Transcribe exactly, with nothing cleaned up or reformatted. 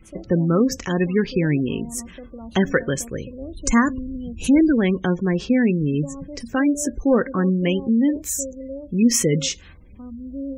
the most out of your hearing aids effortlessly. Tap Handling of my hearing aids to find support on maintenance, usage,